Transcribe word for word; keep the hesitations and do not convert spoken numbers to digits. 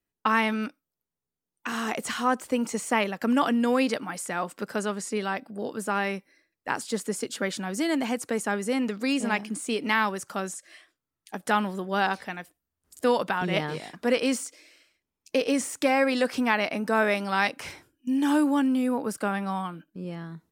I'm, uh, it's a hard thing to say. Like, I'm not annoyed at myself because obviously, like, what was I, that's just the situation I was in and the headspace I was in. The reason yeah. I can see it now is because I've done all the work and I've thought about yeah. it. Yeah. But it is, it is scary looking at it and going like, no one knew what was going on. Yeah.